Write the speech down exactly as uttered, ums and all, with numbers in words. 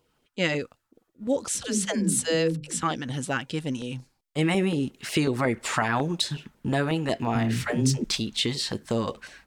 You know, what sort of sense of excitement has that given you? It made me feel very proud knowing that my friends and teachers had thought